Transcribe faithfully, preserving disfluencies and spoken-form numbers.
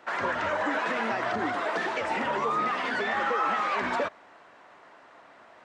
For everything I do, it's Harry O'Connor.